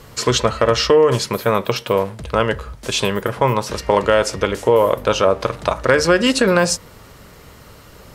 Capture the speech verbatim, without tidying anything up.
Слышно хорошо, несмотря на то, что динамик, точнее микрофон у нас располагается далеко даже от рта. Производительность.